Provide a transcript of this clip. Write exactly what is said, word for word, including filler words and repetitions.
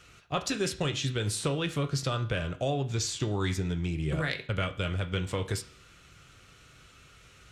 Up to this point, she's been solely focused on Ben. All of the stories in the media right. about them have been focused